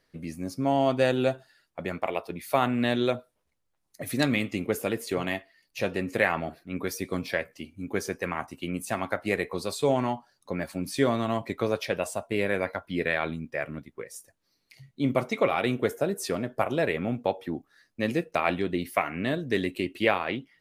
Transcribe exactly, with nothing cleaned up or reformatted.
business model, abbiamo parlato di funnel e finalmente in questa lezione ci addentriamo in questi concetti, in queste tematiche, iniziamo a capire cosa sono, come funzionano, che cosa c'è da sapere, da capire all'interno di queste. In particolare in questa lezione parleremo un po' più nel dettaglio dei funnel, delle K P I,